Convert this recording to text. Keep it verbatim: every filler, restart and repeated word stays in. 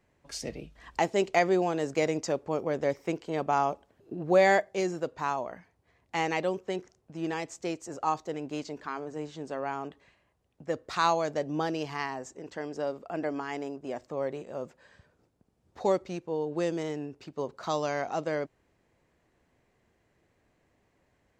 City. I think everyone is getting to a point where they're thinking about where is the power? And I don't think the United States is often engaged in conversations around the power that money has in terms of undermining the authority of poor people, women, people of color, other